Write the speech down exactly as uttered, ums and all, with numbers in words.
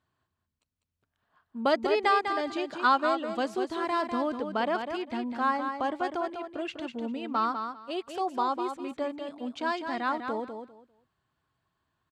બદ્રીનાથ નજીક આવેલ વસુધારા ધોધ બરફથી ઢંકાયેલ પર્વતોની પૃષ્ઠભૂમિમાં એકસો બાવીસ મીટરની ઊંચાઈ ધરાવતો